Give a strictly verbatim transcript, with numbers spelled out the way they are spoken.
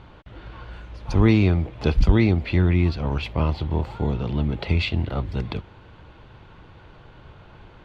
Three, the three impurities are responsible for the limitation of the